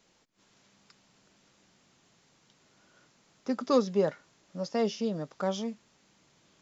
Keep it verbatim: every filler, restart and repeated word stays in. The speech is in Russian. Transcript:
ты кто сбер настоящее имя покажи